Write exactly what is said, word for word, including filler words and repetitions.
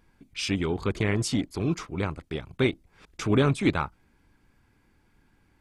石油和天然气总储量的两倍，储量巨大。